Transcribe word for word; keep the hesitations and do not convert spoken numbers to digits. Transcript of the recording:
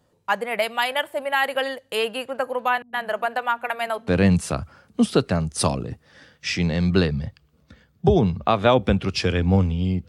അതിനിടെ മൈനർ സെമിനാറുകളിൽ ഏകീകൃത കുർബാന നിർബന്ധമാക്കണമെന്ന Differența nu stătea în țale și în embleme. Bun, aveau pentru ceremonii